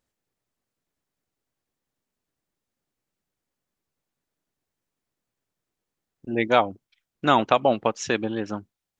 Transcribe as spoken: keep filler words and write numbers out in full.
Legal. Não, tá bom, pode ser, beleza.